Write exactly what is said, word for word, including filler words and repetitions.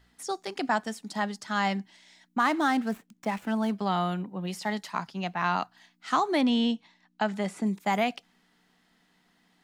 still think about this from time to time. My mind was definitely blown when we started talking about how many of the synthetic